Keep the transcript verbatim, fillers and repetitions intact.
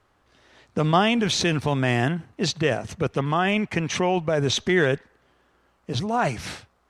The mind of sinful man is death, but the mind controlled by the Spirit is life